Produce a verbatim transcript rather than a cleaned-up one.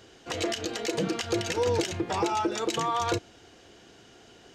Oh, Parliament.